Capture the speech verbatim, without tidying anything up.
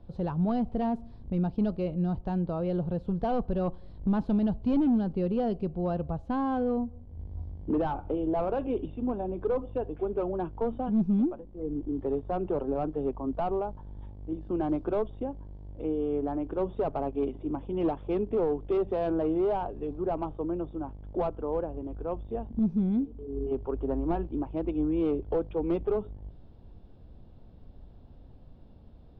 las muestras, me imagino que no están todavía los resultados, pero más o menos tienen una teoría de qué pudo haber pasado. Mirá, eh, la verdad que hicimos la necropsia, te cuento algunas cosas, uh-huh. me parecen interesantes o relevantes de contarla. Se hizo una necropsia, eh, la necropsia, para que se imagine la gente o ustedes se hagan la idea, de, dura más o menos unas cuatro horas de necropsia, uh-huh. eh, porque el animal, imagínate que mide ocho metros,